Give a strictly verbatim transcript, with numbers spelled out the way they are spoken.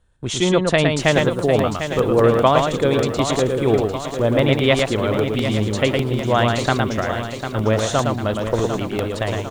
We soon obtained ten of the formats, but were advised to go into Disco Fjord, where many of the Eskimo were busy taking and drying salmon trout, and where some would most probably be obtained.